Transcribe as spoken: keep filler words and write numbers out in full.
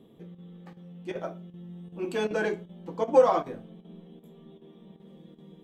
कि उनके अंदर एक तकब्बुर आ गया।